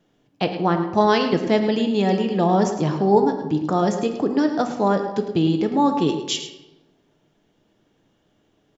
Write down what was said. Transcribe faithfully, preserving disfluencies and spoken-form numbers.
At one point, the family nearly lost their home because they could not afford to pay the mortgage.